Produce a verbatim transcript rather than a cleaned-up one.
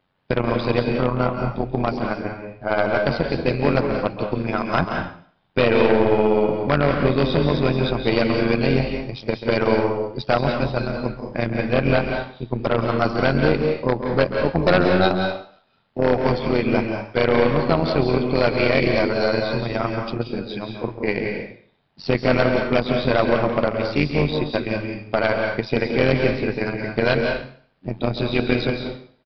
pero me gustaría comprar una un poco más grande. Uh, la casa que tengo la comparto con mi mamá, pero bueno, los dos somos dueños, aunque ella no vive en ella, este, pero estábamos pensando en, en venderla y comprar una más grande, o, o comprar una o construirla, pero no estamos seguros todavía, y la verdad eso me llama mucho la atención porque sé que a largo plazo será bueno para mis hijos y también para que se le quede quien se le tenga que quedar. Entonces yo pienso